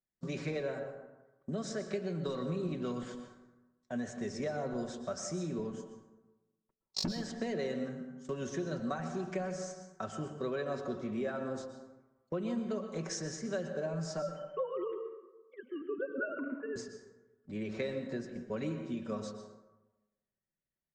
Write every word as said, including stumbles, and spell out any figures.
dijera, no se queden dormidos, anestesiados, pasivos. No esperen soluciones mágicas a sus problemas cotidianos, poniendo excesiva esperanza en dirigentes y políticos.